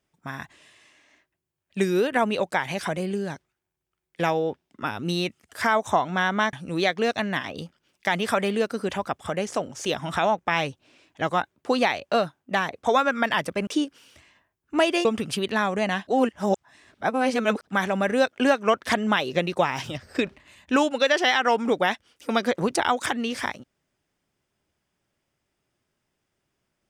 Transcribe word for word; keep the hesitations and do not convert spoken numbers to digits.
มาหรือเรามีโอกาสให้เขาได้เลือกเรามีข้าวของมามากหนูอยากเลือกอันไหนการที่เขาได้เลือกก็คือเท่ากับเขาได้ส่งเสียงของเขาออกไปแล้วก็ผู้ใหญ่เออได้เพราะว่ามันมันอาจจะเป็นที่ไม่ได้รวมถึงชีวิตเราด้วยนะอู้โหแบบว่ามาเรามาเลือกเลือกรถคันใหม่กันดีกว่าเนี่ยคือลูกมันก็จะใช้อารมณ์ถูกไหมคือมันจะเอาคันนี้ขาย